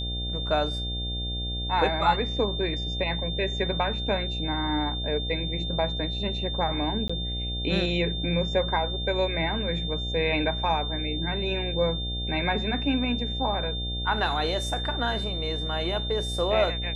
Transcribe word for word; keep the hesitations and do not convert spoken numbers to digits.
no caso. Ah, Foi é um pago. absurdo isso. Isso tem acontecido bastante. Na... Eu tenho visto bastante gente reclamando. E hum. no seu caso, pelo menos, você ainda falava a mesma língua, né? Imagina quem vem de fora. Ah, não. Aí é sacanagem mesmo. Aí a pessoa... É.